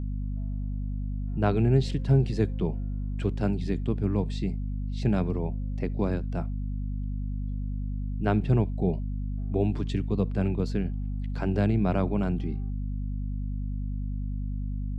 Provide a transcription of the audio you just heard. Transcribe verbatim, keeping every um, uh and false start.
나그네는 싫단 기색도 좋단 기색도 별로 없이 신압으로 대꾸하였다. 남편 없고 몸 붙일 곳 없다는 것을 간단히 말하고 난 뒤